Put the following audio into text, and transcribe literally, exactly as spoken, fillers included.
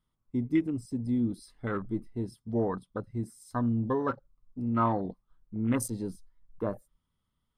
He didn't seduce her with his words, but his subliminal messages did.